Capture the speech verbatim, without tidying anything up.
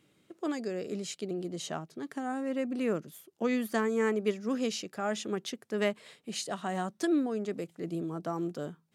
Buna göre ilişkinin gidişatına karar verebiliyoruz. O yüzden yani bir ruh eşi karşıma çıktı ve işte hayatım boyunca beklediğim adamdı.